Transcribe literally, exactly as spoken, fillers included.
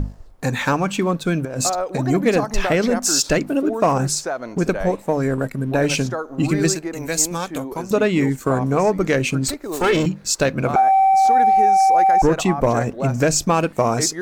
and how much you want to invest, uh, and you'll get a tailored statement of advice with today. a portfolio recommendation. You can really visit investmart dot com dot a u for a no obligations free statement of advice. Uh, sort of his, like I said, brought to you by InvestSmart Advice.